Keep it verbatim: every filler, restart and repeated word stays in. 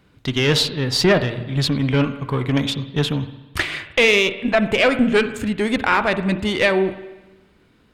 D G S øh, ser det ligesom en løn at gå i gymnasiet, S U'en? Øh, jamen, det er jo ikke en løn, fordi det er jo ikke et arbejde, men det er jo